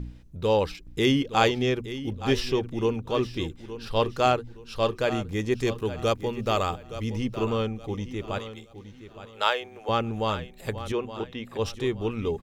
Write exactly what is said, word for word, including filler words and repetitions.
দশ এই আইনের উদ্দেশ্য পূরণকল্পে সরকার সরকারি গেজেটে প্রজ্ঞাপন দ্বারা বিধি প্রণয়ন করিতে পারিবে। নাইন ওয়ান ওয়ান একজন অতি কষ্টে বলল,